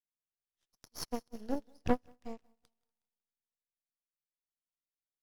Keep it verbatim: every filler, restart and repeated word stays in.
шестьдесят минут сорок пять.